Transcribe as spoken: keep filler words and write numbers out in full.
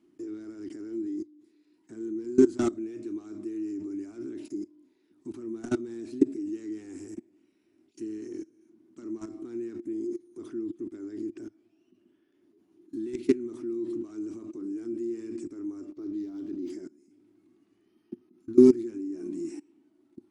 वगैरह करन दी हज़रत मिर्ज़ा साहब ने जमात दे बुनियाद रखी। वो फरमाया मैं इसलिए भेजा गया है कि परमात्मा ने अपनी मखलूक को पैदा किया, लेकिन मखलूक बाद दफ़ा भुल जाती है तो परमात्मा की याद नहीं करती, दूर चली जाती है।